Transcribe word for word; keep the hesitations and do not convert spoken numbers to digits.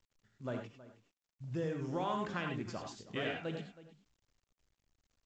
like the wrong kind of exhausted, right? Yeah. Like